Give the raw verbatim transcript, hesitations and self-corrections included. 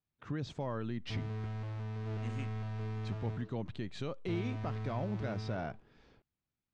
Chris Farley cheap. Mm-hmm. C'est pas plus compliqué que ça. Et par contre, à sa